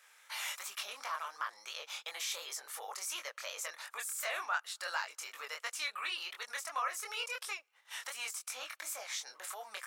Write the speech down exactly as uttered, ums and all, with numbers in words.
But he came down on Monday in a chaise and four to see the place, and was so much delighted with it that he agreed with Mister Morris immediately that he is to take possession before Mick